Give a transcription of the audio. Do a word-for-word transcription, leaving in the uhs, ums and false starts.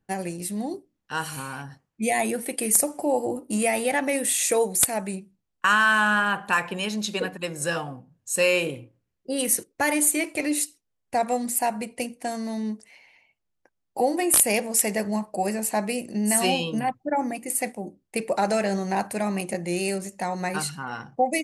jornalismo. Aham. E aí eu fiquei, socorro. E aí era meio show, sabe? Ah, tá, que nem a gente vê na televisão. Sei. Isso, parecia que eles estavam, sabe, tentando convencer você de alguma coisa, sabe? Não Sim. naturalmente, tipo, tipo, adorando naturalmente a Deus e tal, mas Aham.